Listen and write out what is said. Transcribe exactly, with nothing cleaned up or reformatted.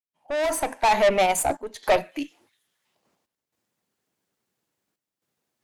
हो सकता है मैं ऐसा कुछ करती।